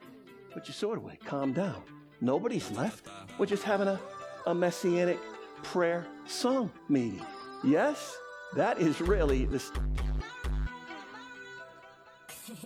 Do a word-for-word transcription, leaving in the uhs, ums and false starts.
Put your sword away. Calm down. Nobody's left. We're just having a, a messianic prayer song meeting. Yes, that is really the...